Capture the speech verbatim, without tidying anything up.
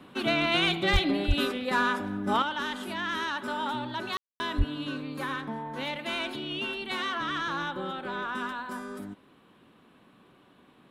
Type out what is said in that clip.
Reggio Emilia, ho lasciato la mia famiglia per venire a lavorare.